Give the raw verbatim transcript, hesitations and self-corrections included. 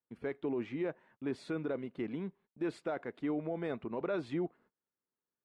infectologia, Alessandra Michelin, destaca que o momento no Brasil